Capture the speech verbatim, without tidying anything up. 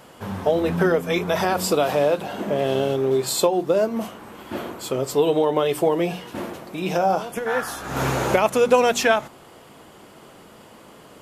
only pair of eight and a halfs that I had, and we sold them, so that's a little more money for me. Yeehaw! Off to the donut shop.